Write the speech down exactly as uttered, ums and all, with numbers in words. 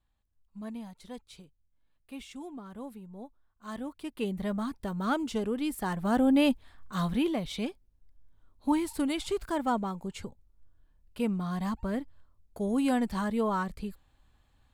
મને અચરજ છે કે શું મારો વીમો આરોગ્ય કેન્દ્રમાં તમામ જરૂરી સારવારોને આવરી લેશે. હું એ સુનિશ્ચિત કરવા માંગુ છું કે મારા પર કોઈ અણધાર્યો આર્થિક